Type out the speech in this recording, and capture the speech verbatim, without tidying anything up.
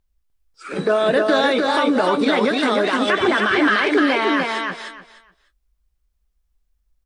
Trời đất ơi, phong độ chỉ là nhất thời đẳng cấp là mãi mãi không nè.